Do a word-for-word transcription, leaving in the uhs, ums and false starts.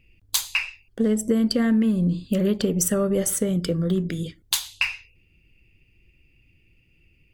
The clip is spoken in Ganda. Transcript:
Pulezidenti Amin yaleeta ebisawo bya ssente mu Libya.